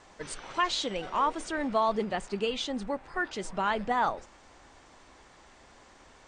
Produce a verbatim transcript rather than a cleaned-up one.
questioning officer-involved investigations were purchased by Bell.